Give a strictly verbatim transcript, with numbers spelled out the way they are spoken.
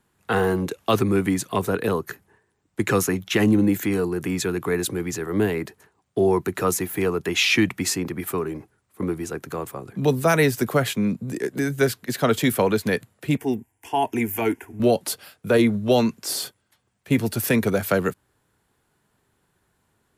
and other movies of that ilk because they genuinely feel that these are the greatest movies ever made, or because they feel that they should be seen to be voting for movies like The Godfather? Well, that is the question. It's kind of twofold, isn't it? People partly vote what they want people to think of their favourite